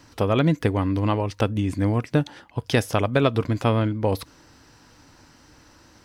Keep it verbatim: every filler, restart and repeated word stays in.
dalla mente quando una volta a Disney World ho chiesto alla bella addormentata nel bosco